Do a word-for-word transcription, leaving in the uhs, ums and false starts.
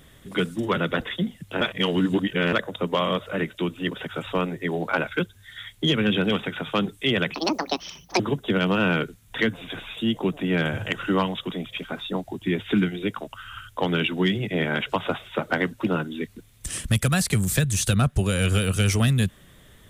Godbout à la batterie, hein, et on veut euh, à la contrebasse, Alex Daudier au saxophone et au, à la flûte, et Gabriel Genet au saxophone et à la clarinette. Donc, c'est un groupe qui est vraiment euh, très diversifié, côté euh, influence, côté inspiration, côté style de musique qu'on, qu'on a joué, et euh, je pense que ça, ça apparaît beaucoup dans la musique. Là. Mais comment est-ce que vous faites justement pour re- rejoindre